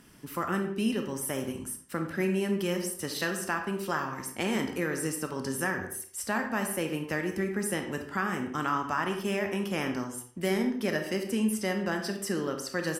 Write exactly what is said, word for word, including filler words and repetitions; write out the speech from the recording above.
For unbeatable savings, from premium gifts to show-stopping flowers and irresistible desserts, start by saving thirty-three percent with Prime on all body care and candles. Then get a fifteen-stem bunch of tulips for just